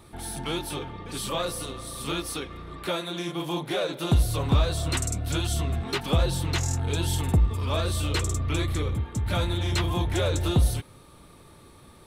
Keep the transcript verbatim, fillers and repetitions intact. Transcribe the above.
Bitte, ich weiß es, witzig. Keine Liebe, wo Geld ist. An reichen Tischen mit reichen Ischen. Reiche Blicke. Keine Liebe, wo Geld ist.